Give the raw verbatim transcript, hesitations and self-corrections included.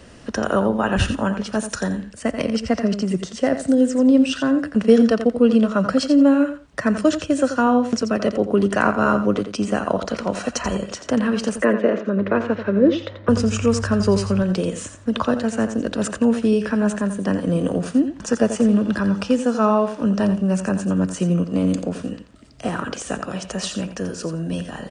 Für drei Euro war da schon ordentlich was drin. Seit einer Ewigkeit habe ich diese Kichererbsen-Risoni im Schrank. Und während der Brokkoli noch am Köcheln war, kam Frischkäse rauf. Und sobald der Brokkoli gar war, wurde dieser auch darauf verteilt. Dann habe ich das Ganze erstmal mit Wasser vermischt. Und zum Schluss kam Sauce Hollandaise. Mit Kräutersalz und etwas Knofi kam das Ganze dann in den Ofen. Circa zehn Minuten kam noch Käse rauf. Und dann ging das Ganze nochmal zehn Minuten in den Ofen. Ja, und ich sag euch, das schmeckte so mega lecker.